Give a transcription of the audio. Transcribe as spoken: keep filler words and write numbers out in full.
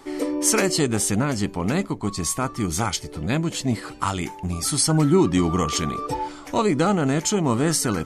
Sreća je da se nađe poneko ko će stati u zaštitu nemoćnih, ali nisu samo ljudi ugroženi. Ovih dana ne čujemo vesele